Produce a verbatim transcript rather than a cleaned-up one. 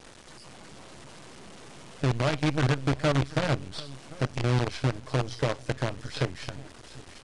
They might even have become friends, but the oil shrimp closed off the conversation.